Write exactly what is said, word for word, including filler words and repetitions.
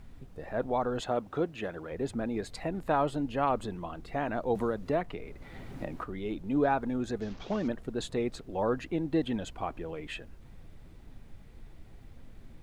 The Headwaters Hub could generate as many as ten thousand jobs in Montana over a decade and create new avenues of employment for the state's large indigenous population.